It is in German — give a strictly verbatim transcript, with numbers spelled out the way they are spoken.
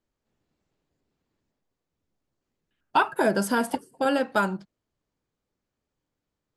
Okay, das heißt die volle Band.